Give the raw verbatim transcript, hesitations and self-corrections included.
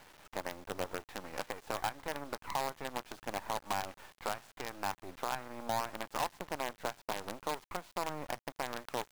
getting delivered to me. Okay, so I'm getting the collagen, which is going to help my dry skin not be dry anymore, and it's also going to address my wrinkles. Personally, I think my wrinkles